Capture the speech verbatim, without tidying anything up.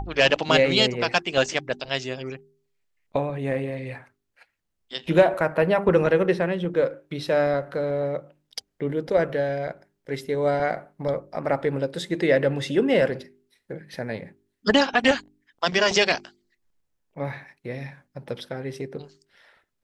Udah ada pemandunya, iya, iya, itu kakak iya. tinggal siap datang aja. Oh iya iya iya. Ya. Juga katanya aku dengar-dengar di sana juga bisa ke, dulu tuh ada peristiwa Merapi meletus gitu ya, ada museum ya di sana ya? Ada ada, mampir aja kak. Wah ya mantap sekali sih itu.